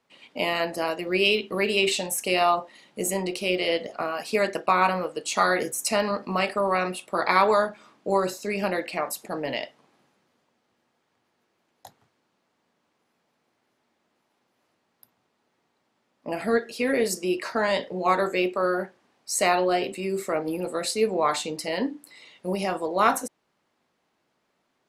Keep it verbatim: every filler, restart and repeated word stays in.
And uh, the ra radiation scale is indicated uh, here at the bottom of the chart. It's ten microrams per hour or three hundred counts per minute. Now here is the current water vapor satellite view from the University of Washington, and we have lots of